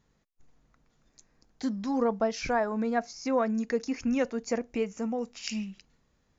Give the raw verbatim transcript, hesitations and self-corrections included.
ты дура большая у меня все никаких нету терпеть замолчи